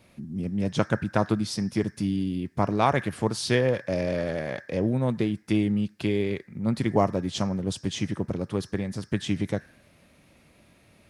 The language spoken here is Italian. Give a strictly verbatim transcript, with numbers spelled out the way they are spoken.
mi, mi è già capitato di sentirti parlare, che forse è, è uno dei temi che non ti riguarda, diciamo, nello specifico per la tua esperienza specifica,